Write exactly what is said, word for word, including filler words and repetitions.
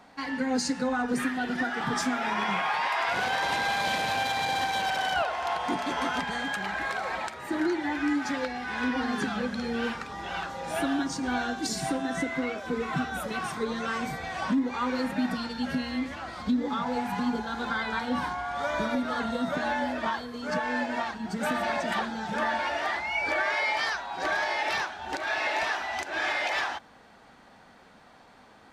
That girl should go out with some motherfucking Patron. So we love you, J F. We wanted to give you so much love, so much support for what comes next for your life. You will always be Danity Kane. You will always be the love of our life. And we love your family, Riley, Joey, we love you just as much as we love you.